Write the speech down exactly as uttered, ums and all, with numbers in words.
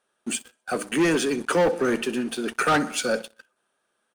have gears incorporated into the crankset